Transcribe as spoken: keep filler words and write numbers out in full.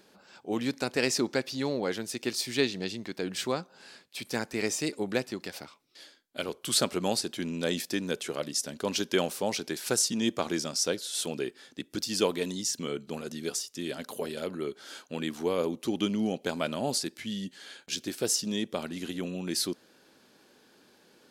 Au lieu de t'intéresser aux papillons ou à je ne sais quel sujet, j'imagine que tu as eu le choix, tu t'es intéressé aux blattes et aux cafards. Alors tout simplement, c'est une naïveté de naturaliste. Quand j'étais enfant, j'étais fasciné par les insectes. Ce sont des, des petits organismes dont la diversité est incroyable. On les voit autour de nous en permanence. Et puis, j'étais fasciné par les grillons, les sauterelles.